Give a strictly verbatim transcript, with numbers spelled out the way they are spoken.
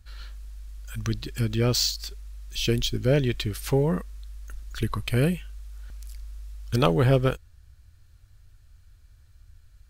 and we just change the value to four, click OK, and now we have a